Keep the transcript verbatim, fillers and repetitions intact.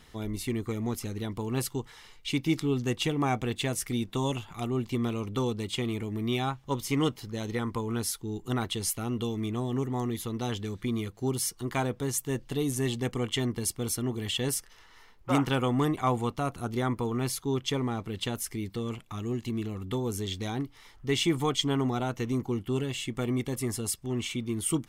o emisiune cu emoții, Adrian Păunescu, și titlul de cel mai apreciat scriitor al ultimelor două decenii în România, obținut de Adrian Păunescu în acest an, două mii nouă, în urma unui sondaj de opinie curs, în care peste treizeci de procente, sper să nu greșesc, da, dintre români au votat Adrian Păunescu cel mai apreciat scriitor al ultimilor douăzeci de ani, deși voci nenumărate din cultură și, permiteți-mi să spun, și din subcultură